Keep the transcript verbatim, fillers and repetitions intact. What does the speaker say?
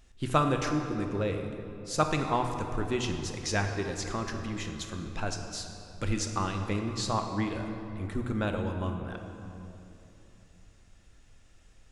He found the troop in the glade, supping off the provisions exacted as contributions from the peasants, but his eye vainly sought Rita and Cucumetto among them.